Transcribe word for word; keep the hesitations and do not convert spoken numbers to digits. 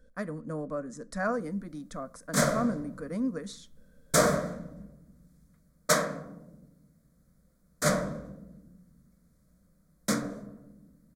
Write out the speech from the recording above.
I don't know about his Italian, but he talks uncommonly good English.